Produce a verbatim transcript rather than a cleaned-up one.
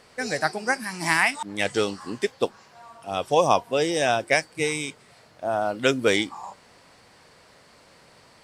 Các người ta cũng rất hăng hái. Nhà trường cũng tiếp tục uh, phối hợp với uh, các cái uh, đơn vị